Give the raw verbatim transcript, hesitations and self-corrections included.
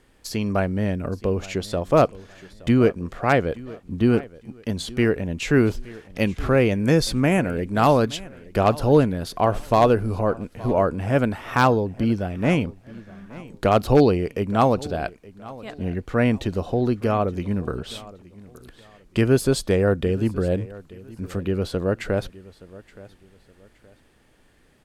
seen by men or boast yourself up. Do it in private. Do it in spirit and in truth, and pray in this manner. Acknowledge God's holiness. Our Father who art in, who art in heaven, hallowed be thy name. God's holy. Acknowledge that. You know, you're praying to the holy God of the universe. Give us this day our daily bread, and forgive us of our trespasses.